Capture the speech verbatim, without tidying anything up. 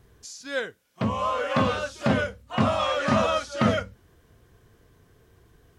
し。